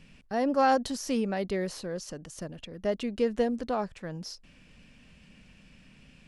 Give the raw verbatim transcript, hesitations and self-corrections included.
"I am glad to see, my dear sir," said the senator, "that you give them the doctrines."